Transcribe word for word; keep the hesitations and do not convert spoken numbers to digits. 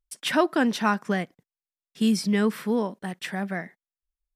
choke on chocolate. He's no fool, that Trevor.